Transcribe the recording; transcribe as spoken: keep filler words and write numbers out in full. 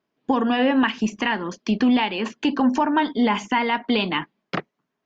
por nueve magistrados titulares que conforman la Sala Plena.